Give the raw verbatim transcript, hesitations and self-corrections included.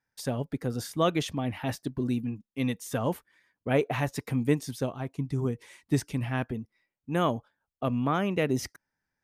self, because a sluggish mind has to believe in, in itself, right? It has to convince itself, I can do it. This can happen. No, a mind that is